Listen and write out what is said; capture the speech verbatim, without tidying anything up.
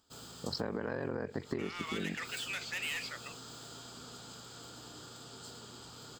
O sea, verdadero detective. Ah, vale, creo que es una serie esa, ¿no?